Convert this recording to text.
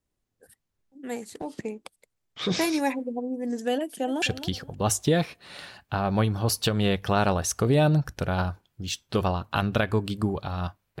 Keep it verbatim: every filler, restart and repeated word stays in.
ماشي اوكي. تاني واحد يا حبيبي بالنسبة لك، يلا. V všetkých oblastiach. A mojím hosťom je Klára Leskovian, ktorá vyštudovala andragogigu a